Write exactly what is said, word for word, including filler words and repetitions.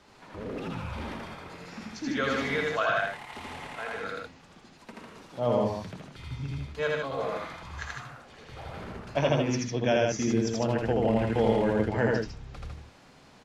Studios gonna get flagged. I did it. Oh well. Yeah, oh well. At least people got to see this wonderful, wonderful work of art.